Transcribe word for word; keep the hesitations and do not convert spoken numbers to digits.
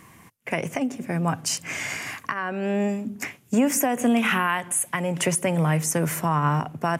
Great, thank you very much. Um, you've certainly had an interesting life so far, but